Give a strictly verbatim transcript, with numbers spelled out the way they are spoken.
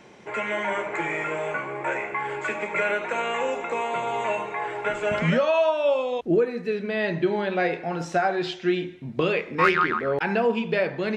Yo, what is this man doing like on the side of the street butt naked, bro? I know he Bad Bunny